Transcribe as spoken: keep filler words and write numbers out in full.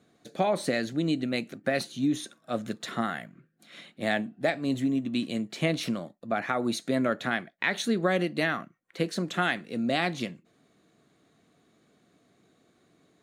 Paul says we need to make the best use of the time. And that means we need to be intentional about how we spend our time. Actually write it down. Take some time. Imagine.